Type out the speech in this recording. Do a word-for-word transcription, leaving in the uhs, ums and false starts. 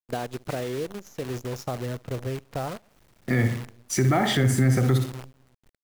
para eles, se eles não sabem aproveitar. É, você dá a chance, né? Se a pessoa